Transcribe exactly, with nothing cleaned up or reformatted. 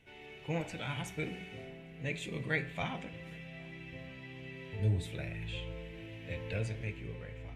Going to the hospital makes you a great father. Newsflash, that doesn't make you a great father.